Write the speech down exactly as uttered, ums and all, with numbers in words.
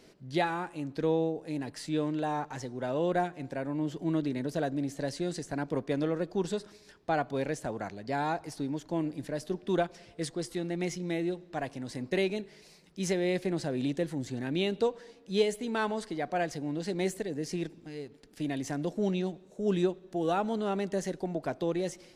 Ya entró en acción la aseguradora, entraron unos, unos dineros a la administración, se están apropiando los recursos para poder restaurarla. Ya estuvimos con infraestructura, es cuestión de mes y medio para que nos entreguen. I C B F nos habilita el funcionamiento y estimamos que ya para el segundo semestre, es decir, eh, finalizando junio, julio, podamos nuevamente hacer convocatorias